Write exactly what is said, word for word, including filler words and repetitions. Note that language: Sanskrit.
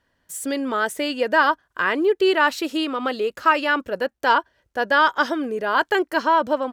अस्मिन् मासे यदा आन्यूटिराशिः मम लेखायां प्रदत्ता तदा अहं निरातङ्कः अभवम्।